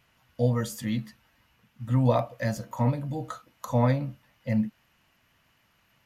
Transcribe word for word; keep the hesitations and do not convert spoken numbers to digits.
Overstreet grew up as a comic book, coin, and